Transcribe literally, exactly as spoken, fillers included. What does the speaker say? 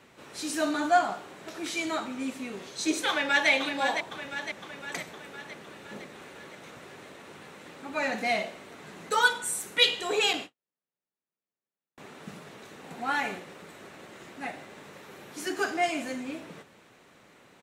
She's your mother. How could she not believe you? She's not my mother anymore. My mother, my mother, my mother, my mother, my mother. How about your dad? Don't speak to him! Why? Like, he's a good man, isn't he?